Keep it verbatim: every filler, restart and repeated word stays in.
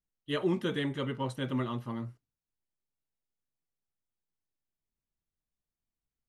Ja, unter dem, glaube ich, brauchst du nicht einmal anfangen.